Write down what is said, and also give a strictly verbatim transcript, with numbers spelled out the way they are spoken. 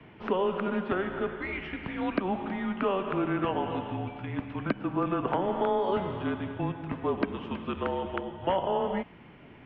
सागर जय कपीश थियो लोक उजागर रामदूत तुलित बल धामा अंजनी पुत्र पवन सुत नामा महावीर।